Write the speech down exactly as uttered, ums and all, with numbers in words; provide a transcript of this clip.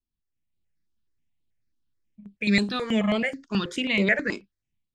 Pimientos morrones como chile verde.